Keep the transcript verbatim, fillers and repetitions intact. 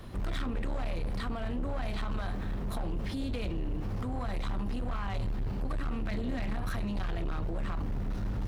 ก็ทำไปด้วยทำอันนั้นด้วยทำอ่ะของพี่เด่นด้วยทำพี่วายกูก็ทำไปเรื่อยๆถ้าใครมีงานอะไรมากูก็ทำ